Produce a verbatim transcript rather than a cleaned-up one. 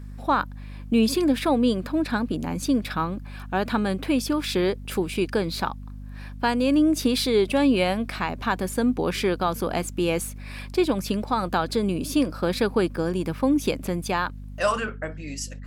化，女性的寿命通常比男性长，而她们退休时储蓄更少。反年龄歧视专员凯·帕特森博士告诉 S B S， 这种情况导致女性和社会隔离的风险增加。Elder abuse